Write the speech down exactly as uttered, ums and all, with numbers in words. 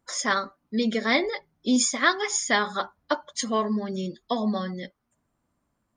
sa migraine yesɛa assaɣ akked thurmunin hormones